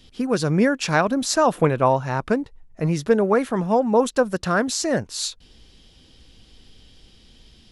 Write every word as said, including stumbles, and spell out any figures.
He was a mere child himself when it all happened, and he's been away from home most of the time since.